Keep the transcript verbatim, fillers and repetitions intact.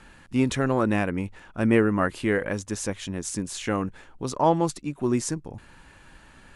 The internal anatomy, I may remark here as dissection has since shown, was almost equally simple.